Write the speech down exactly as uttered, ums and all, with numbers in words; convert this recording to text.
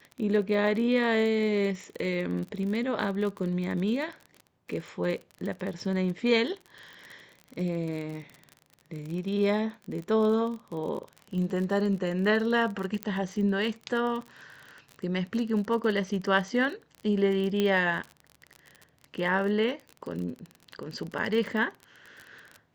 Y lo que haría es, eh, primero hablo con mi amiga, que fue la persona infiel, eh, le diría de todo, o intentar entenderla, ¿por qué estás haciendo esto? Que me explique un poco la situación, y le diría que hable con, con su pareja,